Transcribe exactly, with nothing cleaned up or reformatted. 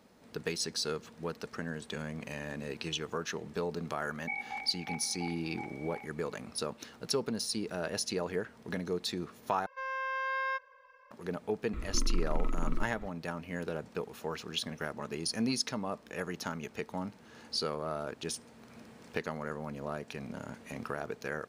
the basics of what the printer is doing, and it gives you a virtual build environment so you can see what you're building. So let's open a C, uh, S T L here. We're going to go to File. We're going to open S T L. Um, I have one down here that I've built before, so we're just going to grab one of these. And these come up every time you pick one, so uh, just pick on whatever one you like and, uh, and grab it there.